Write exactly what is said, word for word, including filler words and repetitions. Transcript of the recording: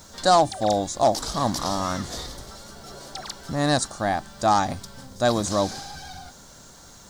Delphos. Oh, come on. Man, that's crap. Die. Die with rope.